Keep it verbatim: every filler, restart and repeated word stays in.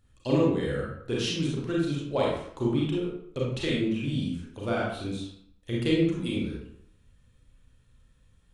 Unaware that she was the prince's wife, Kobita obtained leave of absence and came to England.